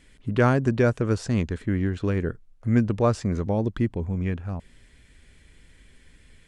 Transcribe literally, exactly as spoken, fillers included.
He died the death of a saint a few years later, amid the blessings of all the people whom he had helped.